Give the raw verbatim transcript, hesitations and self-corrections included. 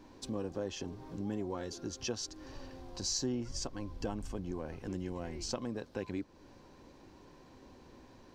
Its motivation in many ways is just to see something done for Niue in the Niue, something that they can be